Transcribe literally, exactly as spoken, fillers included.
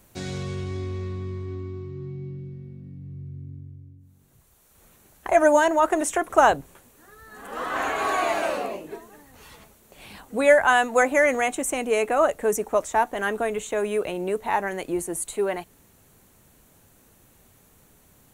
Hi everyone, welcome to Strip Club. Hi. We're, um, we're here in Rancho San Diego at Cozy Quilt Shop, and I'm going to show you a new pattern that uses two and a